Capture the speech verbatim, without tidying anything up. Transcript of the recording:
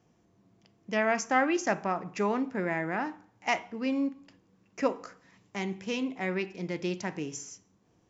there are stories about Joan Pereira Edwin Koek and Paine Eric in the database